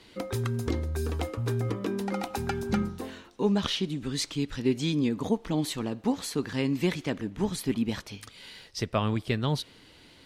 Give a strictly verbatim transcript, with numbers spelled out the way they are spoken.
Au marché du Brusquet, près de Digne, gros plan sur la bourse aux graines, véritable bourse de liberté. C'est pas un week-end dense.